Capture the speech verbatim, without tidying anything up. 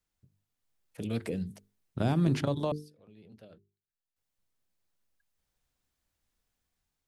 في الويك اند. لا يا عم ان شاء الله. بس قول لي انت.